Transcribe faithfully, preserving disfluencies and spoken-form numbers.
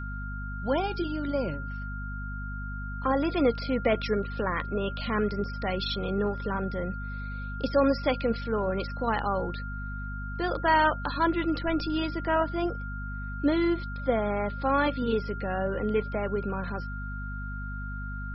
Where do you live? I live in a two-bedroom flat near Camden Station in North London. It's on the second floor and it's quite old. Built about one hundred twenty years ago, I think. Moved there five years ago and lived there with my husband.